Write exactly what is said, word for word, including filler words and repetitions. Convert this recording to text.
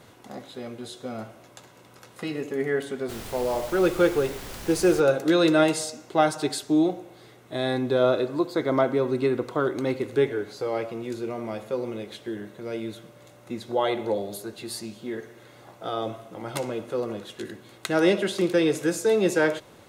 Actually, I'm just going to feed it through here so it doesn't fall off. Really quickly, this is a really nice plastic spool, and uh, it looks like I might be able to get it apart and make it bigger so I can use it on my filament extruder, because I use these wide rolls that you see here um, on my homemade filament extruder. Now the interesting thing is this thing is actually